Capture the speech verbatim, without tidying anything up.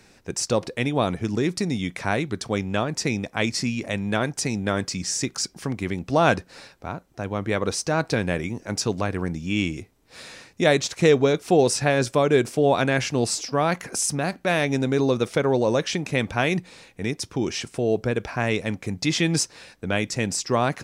that stopped anyone who lived in the U K between nineteen eighty and nineteen ninety-six from giving blood, but they won't be able to start donating until later in the year. The aged care workforce has voted for a national strike smack bang in the middle of the federal election campaign in its push for better pay and conditions. The May tenth strike